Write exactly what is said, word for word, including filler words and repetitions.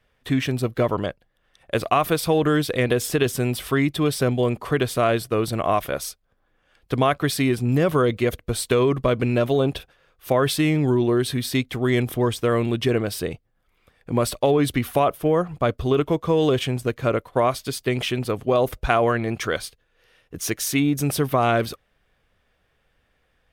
institutions of government, as office holders and as citizens free to assemble and criticize those in office. Democracy is never a gift bestowed by benevolent, far-seeing rulers who seek to reinforce their own legitimacy. It must always be fought for by political coalitions that cut across distinctions of wealth, power, and interest. It succeeds and survives